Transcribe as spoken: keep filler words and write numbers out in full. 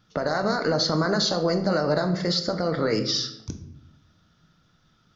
Parava la setmana següent a la gran festa dels Reis.